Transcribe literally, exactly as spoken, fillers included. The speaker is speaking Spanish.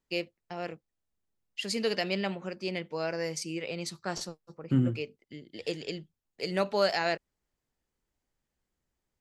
que, a ver, yo siento que también la mujer tiene el poder de decidir en esos casos, por ejemplo, mm. que el, el, el, el no poder, a ver,